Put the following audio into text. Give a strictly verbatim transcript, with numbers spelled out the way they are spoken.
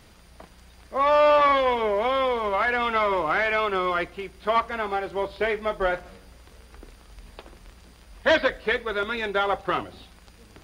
Oh, oh, I don't know, I don't know. I keep talking, I might as well save my breath. Here's a kid with a million dollar promise.